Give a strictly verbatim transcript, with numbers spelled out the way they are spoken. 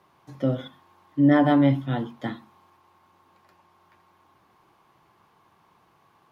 Pastor, nada me falta.